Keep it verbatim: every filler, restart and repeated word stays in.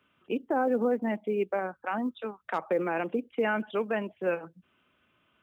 itāļu glezniecība, franču, kā piemēram Ticiāns, Rubens,